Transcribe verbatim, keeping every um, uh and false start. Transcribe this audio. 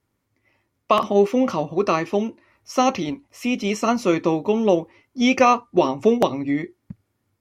八號風球好大風，沙田獅子山隧道公路依家橫風橫雨